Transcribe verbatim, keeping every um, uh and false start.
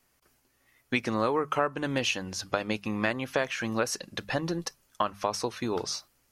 We can lower carbon emissions by making manufacturing less dependent on fossil fuels.